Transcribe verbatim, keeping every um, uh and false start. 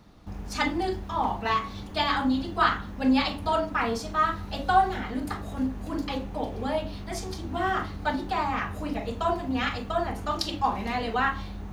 ฉันนึกออกแล้วแกเอานี้ดีกว่าวันนี้ไอ้ต้นไปใช่ปะไอ้ต้นอ่ะรู้จักคนคุณไอโกะเว้ยแล้วฉันคิดว่าตอนที่แกคุยกับไอ้ต้นวันนี้ไอ้ต้นอาจจะต้องคิดออกแน่ๆเลยว่า